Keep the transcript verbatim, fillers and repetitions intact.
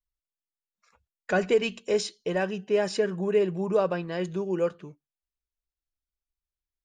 Kalterik ez eragitea zen gure helburua baina ez dugu lortu.